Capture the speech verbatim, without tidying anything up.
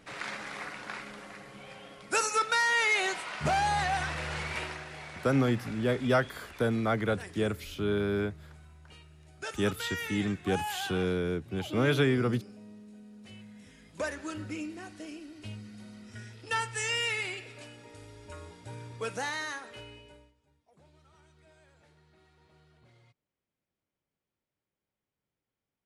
Ten, no i jak, jak ten nagrać pierwszy pierwszy film, pierwszy, no jeżeli robić